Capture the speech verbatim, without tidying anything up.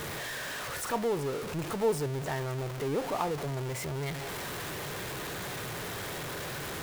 ふつか坊主みっか坊主みたいなのってよくあると思うんですよね。